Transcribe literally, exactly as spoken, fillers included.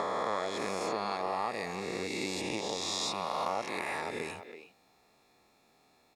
I'm not happy.